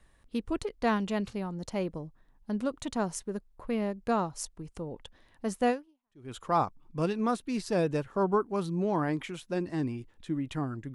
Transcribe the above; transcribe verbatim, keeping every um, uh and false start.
He put it down gently on the table and looked at us with a queer gasp, we thought, as though to his crop. But it must be said that Herbert was more anxious than any to return to